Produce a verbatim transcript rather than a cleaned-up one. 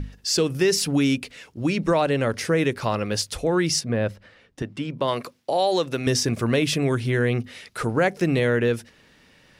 So this week, we brought in our trade economist, Tori Smith, to debunk all of the misinformation we're hearing, correct the narrative.